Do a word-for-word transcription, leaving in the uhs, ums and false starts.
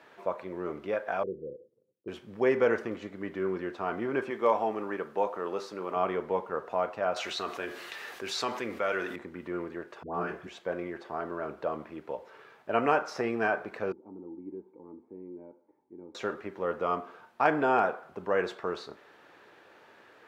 fucking room. Get out of it. There's way better things you can be doing with your time. Even if you go home and read a book or listen to an audiobook or a podcast or something, there's something better that you can be doing with your time. You're spending your time around dumb people. And I'm not saying that because I'm an elitist or I'm saying that, you know, certain people are dumb. I'm not the brightest person.